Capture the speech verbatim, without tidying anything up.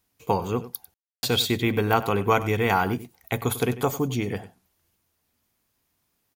Lo sposo, dopo essersi ribellato alle guardie reali, è costretto a fuggire.